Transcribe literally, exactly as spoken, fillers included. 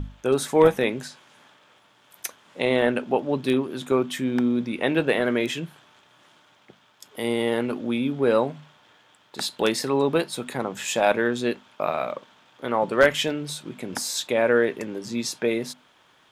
those four things, and what we'll do is go to the end of the animation, and we will displace it a little bit so it kind of shatters it uh, in all directions. We can scatter it in the Z space,